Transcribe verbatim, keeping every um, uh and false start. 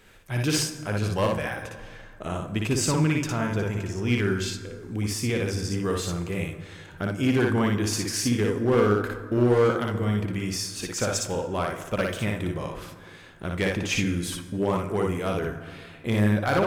I just I just love that. Uh, because so many times I think as leaders, we see it as a zero-sum game. I'm either going to succeed at work or I'm going to be successful at life, but I can't do both. I've got to choose one or the other. And I don't